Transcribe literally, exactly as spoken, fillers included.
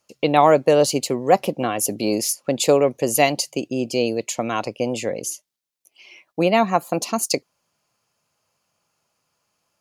in our ability to recognize abuse when children present to the E D with traumatic injuries. We now have fantastic